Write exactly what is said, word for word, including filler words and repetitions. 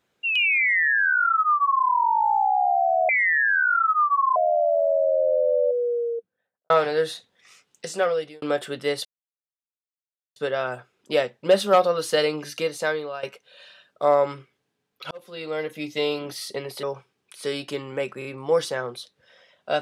I don't know, there's, it's not really doing much with this, but, uh, yeah, mess around with all the settings, get a sound you like, um, hopefully you learn a few things in this video so you can make even more sounds.